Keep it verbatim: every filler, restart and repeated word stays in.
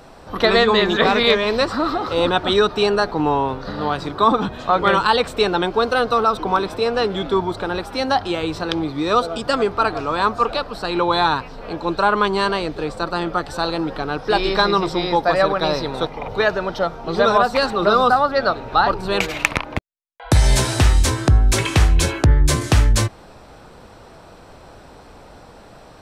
¿Qué vendes? Comunicar qué vendes. Eh, mi apellido Tienda, como no voy a decir cómo. Okay. Bueno, Alex Tienda. Me encuentran en todos lados como Alex Tienda. En YouTube buscan Alex Tienda y ahí salen mis videos. Y también para que lo vean, porque pues ahí lo voy a encontrar mañana y entrevistar también para que salga en mi canal, platicándonos sí, sí, sí, sí, un poco acerca buenísimo. de eso. Cuídate mucho. Nos Muchas vemos. gracias. Nos, nos vemos. estamos viendo. Bye. Pórtense bien.